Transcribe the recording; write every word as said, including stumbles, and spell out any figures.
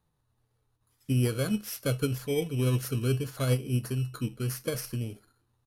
The events that unfold will solidify Agent Cooper's destiny.